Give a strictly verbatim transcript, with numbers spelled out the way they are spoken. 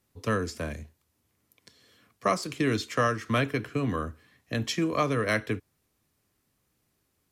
Thursday. Prosecutors charged Micah Coomer and two other active